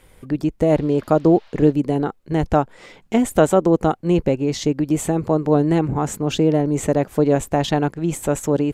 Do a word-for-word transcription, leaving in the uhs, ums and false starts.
Ügyi termékadó, röviden a NETA. Ezt az adót a népegészségügyi szempontból nem hasznos élelmiszerek fogyasztásának visszaszorításra